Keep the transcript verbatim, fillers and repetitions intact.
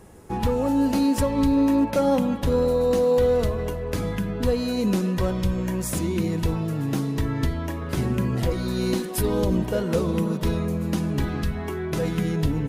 Lonely dòng tang tơ ngay nun văn xì lung hình hay chôm ta lâu đình ngay nun